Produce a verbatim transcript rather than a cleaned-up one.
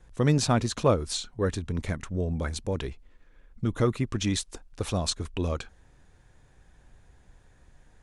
From inside his clothes, where it had been kept warm by his body, Mukoki produced the flask of blood.